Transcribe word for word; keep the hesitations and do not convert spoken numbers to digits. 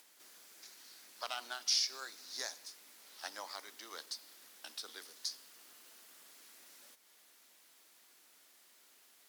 But I'm not sure yet I know how to do it and to live it.